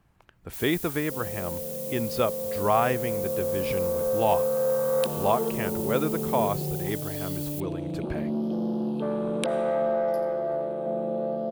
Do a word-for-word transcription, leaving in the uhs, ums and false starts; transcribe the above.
The faith of Abraham ends up driving the division with Lot. Lot can't weather the cost that Abraham is willing to pay.